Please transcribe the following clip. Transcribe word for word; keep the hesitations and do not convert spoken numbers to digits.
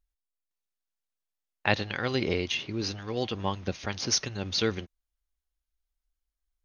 At an early age he was enrolled among the Franciscan Observant.